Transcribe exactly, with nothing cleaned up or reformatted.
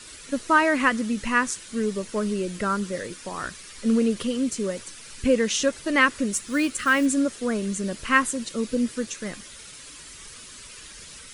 The fire had to be passed through before he had gone very far, and when he came to it, Peter shook the napkins three times in the flames, and a passage opened for Trim.